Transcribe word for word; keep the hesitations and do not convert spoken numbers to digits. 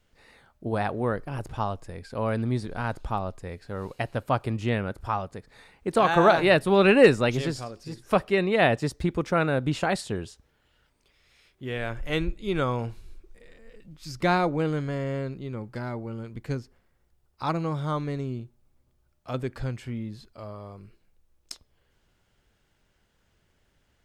Or at work, ah, it's politics. Or in the music, ah, it's politics. Or at the fucking gym, it's politics. It's all ah, corrupt. Yeah, it's what it is. Like, it's just, just fucking, yeah, it's just people trying to be shysters. Yeah, and, you know, just God willing, man, you know, God willing, because I don't know how many other countries, um,